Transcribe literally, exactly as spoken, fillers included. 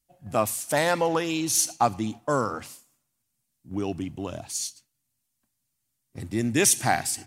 the families of the earth will be blessed. And in this passage,